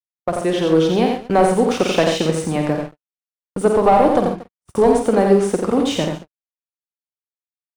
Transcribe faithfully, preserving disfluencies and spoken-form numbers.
По свежей лыжне на звук шуршащего снега. За поворотом склон становился круче.